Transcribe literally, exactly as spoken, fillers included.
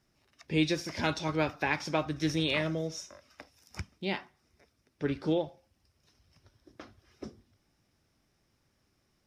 pages to kind of talk about facts about the Disney animals. Yeah, pretty cool.